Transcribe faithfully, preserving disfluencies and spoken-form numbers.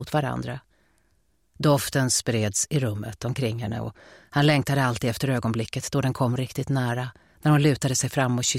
mot varandra. Doften spreds i rummet omkring henne och han längtade alltid efter ögonblicket då den kom riktigt nära, när hon lutade sig fram och kysste